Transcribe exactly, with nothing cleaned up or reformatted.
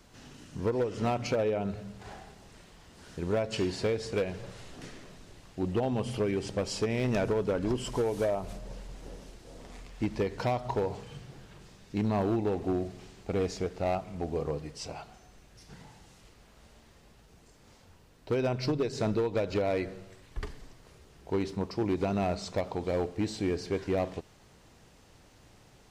vrlo značajan, jer braće i sestre, u domostroju spasenja roda ljudskoga itekako ima ulogu presveta Bogorodica. To je jedan čudesan događaj koji smo čuli danas kako ga opisuje sveti apostol.